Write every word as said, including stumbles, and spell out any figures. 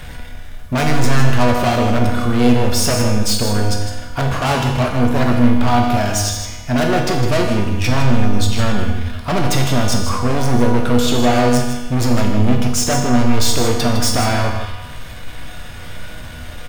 My name is Aaron Califato, and I'm the creator of Seven Minute Stories. I'm proud to partner with Evergreen Podcasts, and I'd like to invite you to join me on this journey. I'm going to take you on some crazy roller coaster rides using my unique extemporaneous storytelling style